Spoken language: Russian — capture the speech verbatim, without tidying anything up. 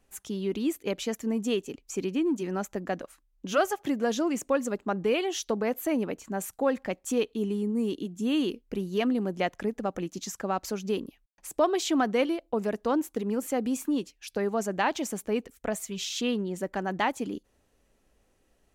юрист и общественный деятель в середине девяностых годов. Джозеф предложил использовать модели, чтобы оценивать, насколько те или иные идеи приемлемы для открытого политического обсуждения. С помощью модели Овертон стремился объяснить, что его задача состоит в просвещении законодателей